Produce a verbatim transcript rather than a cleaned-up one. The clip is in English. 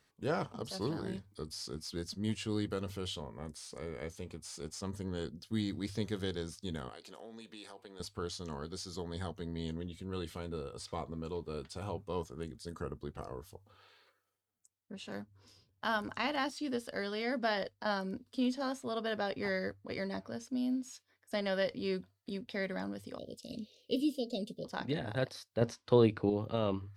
Yeah, absolutely. Definitely. It's it's it's mutually beneficial, and that's I, I think it's it's something that we we think of it as, you know, I can only be helping this person, or this is only helping me, and when you can really find a, a spot in the middle to to help both, I think it's incredibly powerful. For sure. Um, I had asked you this earlier, but um, can you tell us a little bit about your what your necklace means? Because I know that you you carry it around with you all the time. If you feel comfortable talking Yeah, about it. that's that's totally cool. Um,